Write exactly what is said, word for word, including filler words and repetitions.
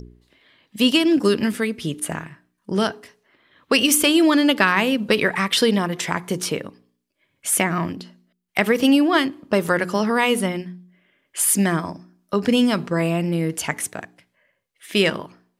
Vegan gluten-free pizza. Look. What you say you want in a guy, but you're actually not attracted to. Sound. Everything You Want by Vertical Horizon. Smell. Opening a brand new textbook. Feel.